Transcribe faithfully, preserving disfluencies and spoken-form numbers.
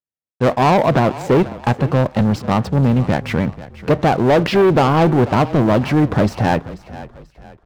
They're all about safe, ethical, and responsible manufacturing. Get that luxury vibe without the luxury price tag.